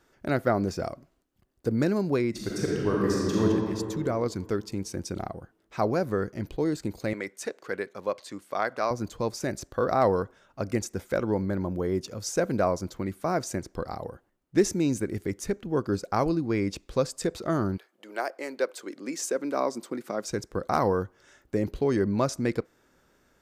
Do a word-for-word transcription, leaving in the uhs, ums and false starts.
And I found this out. The minimum wage for tipped workers in Georgia is two dollars and thirteen cents an hour. However, employers can claim a tip credit of up to five dollars and twelve cents per hour against the federal minimum wage of seven dollars and twenty-five cents per hour. This means that if a tipped worker's hourly wage plus tips earned do not end up to at least seven dollars and twenty-five cents per hour, the employer must make a